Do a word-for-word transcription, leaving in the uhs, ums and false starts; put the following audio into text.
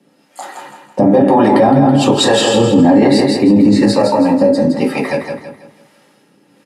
També publicà successos ordinaris i notícies de la comunitat científica.